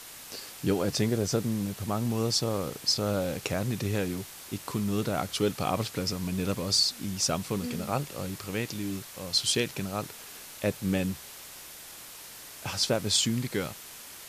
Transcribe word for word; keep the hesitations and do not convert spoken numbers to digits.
Jo, jeg tænker da sådan på mange måder, så, så er kernen i det her jo ikke kun noget, der er aktuelt på arbejdspladser, men netop også i samfundet mm. generelt, og i privatlivet og socialt generelt, at man har svært ved at synliggøre